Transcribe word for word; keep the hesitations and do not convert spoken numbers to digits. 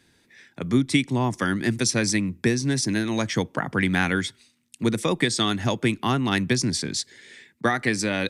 a boutique law firm emphasizing business and intellectual property matters with a focus on helping online businesses. Brock is an